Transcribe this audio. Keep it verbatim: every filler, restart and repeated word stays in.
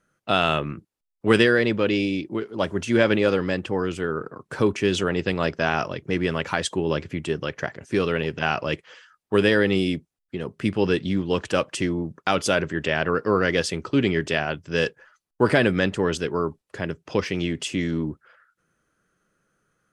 Um, were there anybody like, would you have any other mentors or, or coaches or anything like that? Like maybe in like high school, like if you did like track and field or any of that, like, were there any, you know, people that you looked up to outside of your dad, or, or I guess, including your dad, that were kind of mentors that were kind of pushing you to